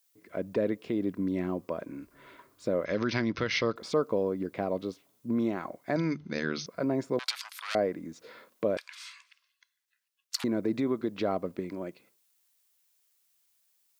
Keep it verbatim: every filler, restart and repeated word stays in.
a dedicated meow button. So every time you push circle, your cat will just meow. And there's a nice little different varieties. But, you know, they do a good job of being like,